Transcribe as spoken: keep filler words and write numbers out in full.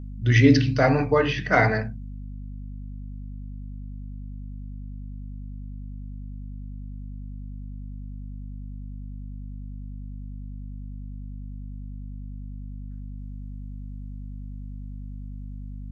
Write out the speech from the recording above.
do jeito que tá, não pode ficar, né?